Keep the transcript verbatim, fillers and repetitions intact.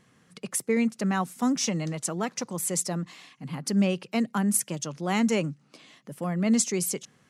experienced a malfunction in its electrical system and had to make an unscheduled landing. The foreign ministry